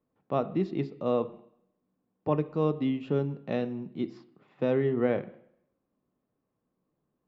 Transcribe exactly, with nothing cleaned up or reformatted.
but this is a political decision and it's very rare.